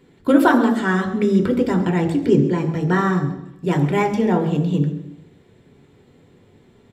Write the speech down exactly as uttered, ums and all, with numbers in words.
คุณผู้ฟังล่ะคะมีพฤติกรรมอะไรที่เปลี่ยนแปลงไปบ้างอย่างแรกที่เราเห็นเห็น